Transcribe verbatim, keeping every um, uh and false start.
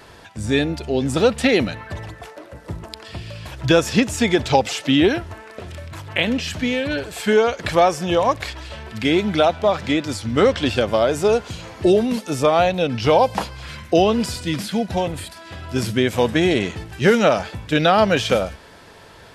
sind unsere Themen. Das hitzige Topspiel, Endspiel für Kwasniok. Gegen Gladbach geht es möglicherweise um seinen Job und die Zukunft des B V B. Jünger, dynamischer,